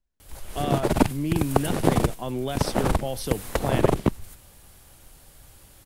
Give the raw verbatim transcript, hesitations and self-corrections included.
uh, mean nothing unless you're also planning.